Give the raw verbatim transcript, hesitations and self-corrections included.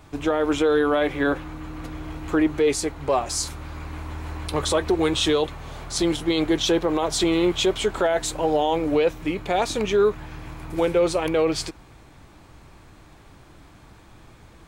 The driver's area right here. Pretty basic bus. Looks like the windshield seems to be in good shape. I'm not seeing any chips or cracks along with the passenger windows. I noticed